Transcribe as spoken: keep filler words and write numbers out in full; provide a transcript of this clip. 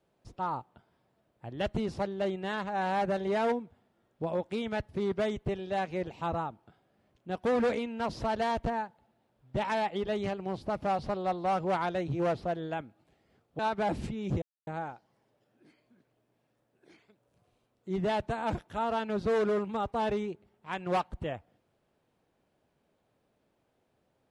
التي صليناها هذا اليوم وأقيمت في بيت الله الحرام. نقول إن الصلاة دعا إليها المصطفى صلى الله عليه وسلم وأبى فيها إذا تأخر نزول المطر عن وقته.